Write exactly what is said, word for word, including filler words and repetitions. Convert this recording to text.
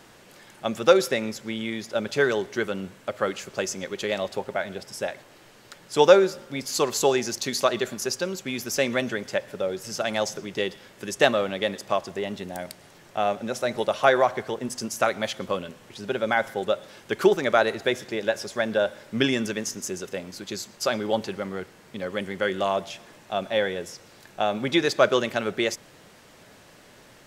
Um, for those things, we used a material-driven approach for placing it, which again I'll talk about in just a sec. So although we sort of saw these as two slightly different systems, we used the same rendering tech for those. This is something else that we did for this demo, and again, it's part of the engine now. Um, and that's something called a hierarchical instant static mesh component, which is a bit of a mouthful, but the cool thing about it is basically it lets us render millions of instances of things, which is something we wanted when we were you know, rendering very large um, areas. Um, we do this by building kind of a B S